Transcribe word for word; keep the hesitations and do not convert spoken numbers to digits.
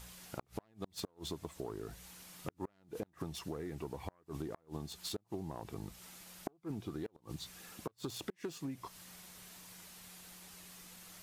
and find themselves at the foyer, a grand entranceway into the heart of the island's central mountain, open to the elements, but suspiciously